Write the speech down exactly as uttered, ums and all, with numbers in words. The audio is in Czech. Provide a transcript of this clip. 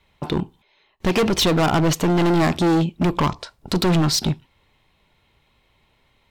tak je potřeba, abyste měli nějaký doklad totožnosti.